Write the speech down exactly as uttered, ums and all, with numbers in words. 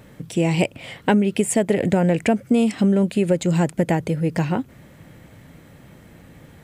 किया है। अमेरिकी सदर डोनाल्ड ट्रंप ने हमलों की वजूहात बताते हुए कहा,